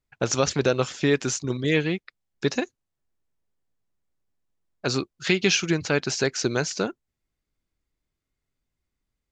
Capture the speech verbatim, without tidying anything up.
Also was mir dann noch fehlt, ist Numerik. Bitte? Also Regelstudienzeit ist sechs Semester.